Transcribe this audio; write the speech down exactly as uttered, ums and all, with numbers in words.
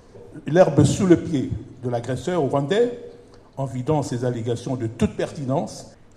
l'herbe sous le pied de l'agresseur rwandais en vidant ces allégations de toute pertinence.